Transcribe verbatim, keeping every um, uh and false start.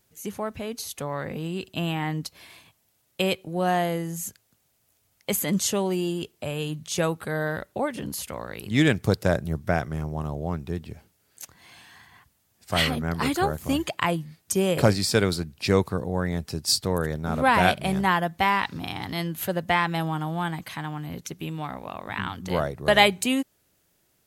sixty-four page story, and it was essentially a Joker origin story. You didn't put that in your Batman one oh one, did you? If I remember I, I correctly. I don't think I did. Because you said it was a Joker-oriented story and not a right, Batman. Right, and not a Batman. And for the Batman one oh one, I kind of wanted it to be more well-rounded. Right, right. But I do